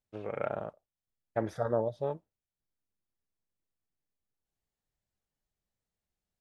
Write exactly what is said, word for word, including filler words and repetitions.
آه، كام سنة مثلا؟